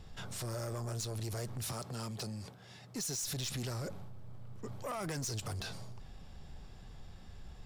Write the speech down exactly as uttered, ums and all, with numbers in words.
wenn man so die weiten Fahrten haben, dann ist es für die Spieler ganz entspannt.